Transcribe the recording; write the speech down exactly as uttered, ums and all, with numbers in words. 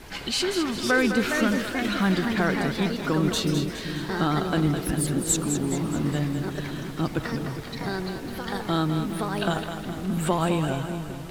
She was a very different kind of character. He'd gone to uh, an independent school and then uh, become um, uh, via